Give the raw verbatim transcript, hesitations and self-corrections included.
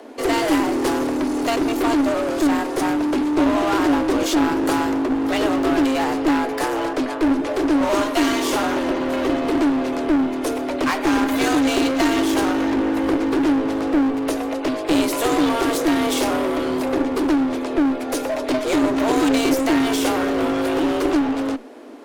Take me for the shaka, oh I la pushaka, when nobody attack. Oh tension, I can feel the tension. It's too much tension. You put this tension on me.